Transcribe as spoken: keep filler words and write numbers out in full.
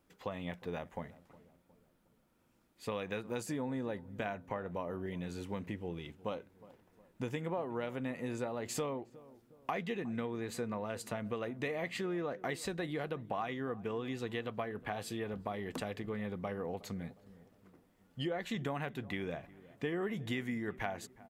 playing up to that point. So like that, that's the only like bad part about arenas is when people leave. But the thing about Revenant is that like, so I didn't know this in the last time, but like they actually like, I said that you had to buy your abilities, like you had to buy your passive, you had to buy your tactical, and you had to buy your ultimate. You actually don't have to do that. They already give you your passive.